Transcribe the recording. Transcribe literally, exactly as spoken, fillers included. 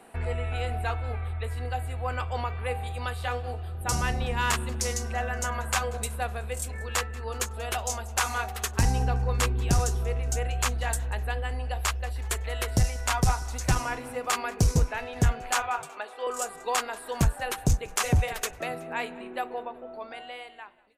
Leli enzaku leswi nga si vona o magrevi I mashangu tsamani hasi mphendlela na masangu misava vetshuguleti honu byela o my stomach aninga komeki I was very very injured anzanga ninga fika xibedlele xa Letaba swihlamarise va matiko tani na mhlava my soul was gone I saw myself in the grave the best I did ko va ku khomelela